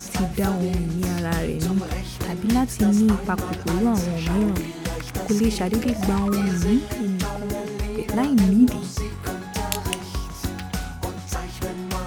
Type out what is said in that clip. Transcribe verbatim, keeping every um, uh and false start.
láti dá ohun ìní ara rẹ̀ ní tàbí láti ní ìpapọ̀ pẹ̀lú àwọn mìíràn. Kò lè ṣàdédé gba ohun ìní ẹnìkan láì nídìí.